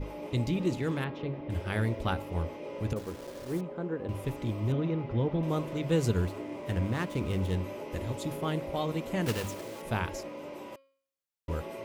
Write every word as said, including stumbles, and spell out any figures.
Indeed is your matching and hiring platform with over three hundred fifty million global monthly visitors and a matching engine that helps you find quality candidates fast.